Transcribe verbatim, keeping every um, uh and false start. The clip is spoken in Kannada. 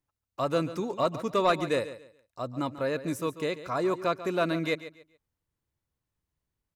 ಅದಂತೂ ಅದ್ಭುತವಾಗಿದೆ! ಅದ್ನ ಪ್ರಯತ್ನಿಸೋಕೆ ಕಾಯೋಕ್ಕಾಗ್ತಿಲ್ಲ ನಂಗೆ.